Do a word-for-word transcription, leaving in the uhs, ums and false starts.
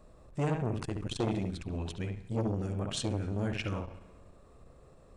The Admiralty proceedings towards me you will know much sooner than I shall.